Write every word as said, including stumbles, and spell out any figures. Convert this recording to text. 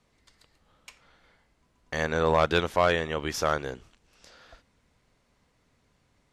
And it'll identify you and you'll be signed in.